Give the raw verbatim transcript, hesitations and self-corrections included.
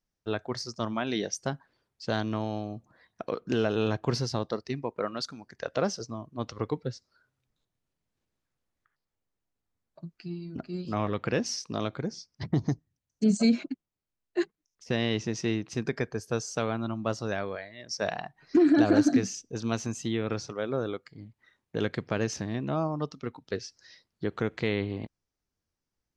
la cursas normal y ya está. O sea, no, la, la cursas a otro tiempo, pero no es como que te atrases, no, no te preocupes. Ok, ok. ¿No lo crees? ¿No lo crees? Sí, sí. Sí, sí, sí, siento que te estás ahogando en un vaso de agua, ¿eh? O sea, la verdad es que es, es más sencillo resolverlo de lo que, de lo que parece, ¿eh? No, no te preocupes. Yo creo que